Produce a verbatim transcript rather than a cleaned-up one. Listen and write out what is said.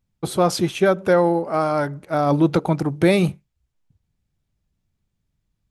Eu só assisti até o- a, a luta contra o Pain.